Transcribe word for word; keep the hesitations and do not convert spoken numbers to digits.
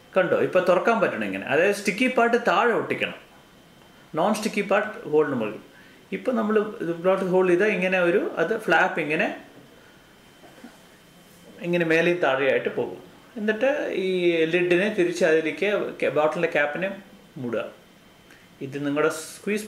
കണ്ടോ ഇപ്പോൾ തുറക്കാൻ പറ്റണം ഇങ്ങനെ. അതായത് സ്റ്റിക്കി പാർട്ട് താഴെ ഒട്ടിക്കണം, നോൺ സ്റ്റിക്കി പാർട്ട് ഹോളിന് മുകളിൽ. ഇപ്പോൾ നമ്മൾ ബ്ലോട്ട് ഹോൾഡ് ചെയ്താൽ ഇങ്ങനെ ഒരു അത് ഫ്ലാപ്പ് ഇങ്ങനെ ഇങ്ങനെ മേലെയും താഴെയായിട്ട് പോകും. എന്നിട്ട് ഈ ലിഡിനെ തിരിച്ച് അതിലേക്ക് ബോട്ടിലിൻ്റെ ക്യാപ്പിനെ മൂടുക. ഇത് നിങ്ങളുടെ സ്ക്വീസ്